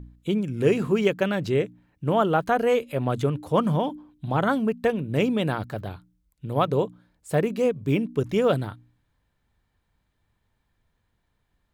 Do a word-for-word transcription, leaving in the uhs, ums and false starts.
ᱤᱧ ᱞᱟᱹᱭ ᱦᱩᱭ ᱟᱠᱟᱱᱟ ᱡᱮ ᱱᱚᱶᱟ ᱞᱟᱛᱟᱨ ᱨᱮ ᱮᱢᱟᱡᱚᱱ ᱠᱷᱚᱱ ᱦᱚᱸ ᱢᱟᱨᱟᱝ ᱢᱤᱫᱴᱟᱝ ᱱᱟᱹᱭ ᱢᱮᱱᱟᱜ ᱟᱠᱟᱫᱟ ᱾ ᱱᱚᱶᱟ ᱫᱚ ᱥᱟᱹᱨᱤᱜᱮ ᱵᱤᱱ ᱯᱟᱹᱛᱭᱟᱹᱣ ᱟᱱᱟᱜ ᱾